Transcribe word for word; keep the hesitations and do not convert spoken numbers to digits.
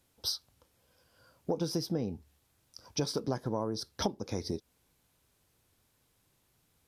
What does this mean? Just that Black Aware is complicated.